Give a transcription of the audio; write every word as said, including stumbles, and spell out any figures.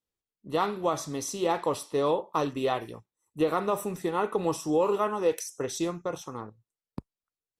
Yanguas Mesía costeó al diario, llegando a funcionar como su órgano de expresión personal.